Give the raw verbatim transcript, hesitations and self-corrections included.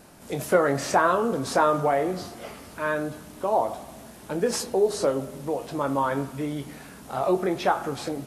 inferring sound and sound waves, and God. And this also brought to my mind the uh, opening chapter of Saint